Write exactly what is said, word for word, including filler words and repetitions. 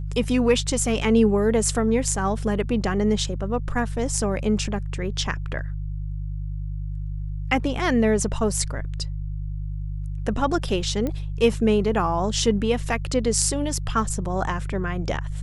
If you wish to say any word as from yourself, let it be done in the shape of a preface or introductory chapter. At the end, there is a postscript. The publication, if made at all, should be effected as soon as possible after my death.